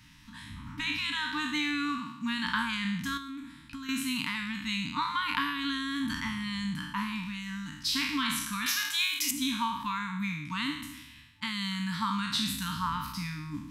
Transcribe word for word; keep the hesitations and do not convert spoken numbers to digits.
pick it up with you when I am done placing everything on my island, and I will check my scores with you to see how far we went and how much we still have to